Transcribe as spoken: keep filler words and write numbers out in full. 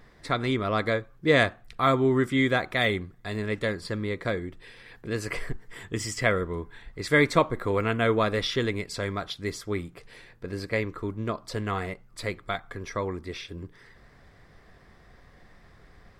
Type the email, I go, yeah, I will review that game, and then they don't send me a code. But there's a, this is terrible. It's very topical, and I know why they're shilling it so much this week. But there's a game called Not Tonight, Take Back Control Edition.